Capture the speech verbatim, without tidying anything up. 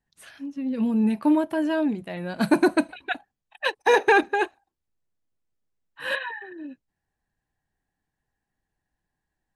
さんじゅうよん、もう猫股じゃんみたいな。